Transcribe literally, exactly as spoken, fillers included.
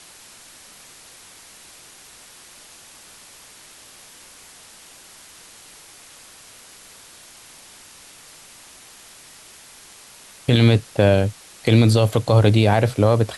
كلمة آه، كلمة ظرف القهر دي، عارف اللي هو